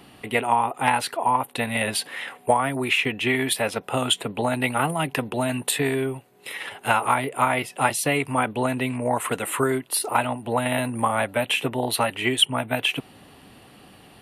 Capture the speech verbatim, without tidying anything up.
I get asked often is why we should juice as opposed to blending. I like to blend too. Uh, I, I, I save my blending more for the fruits. I don't blend my vegetables. I juice my vegetables.